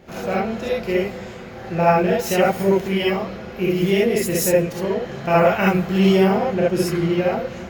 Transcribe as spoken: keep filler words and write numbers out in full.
que la net se apropia y viene este centro para ampliar la posibilidad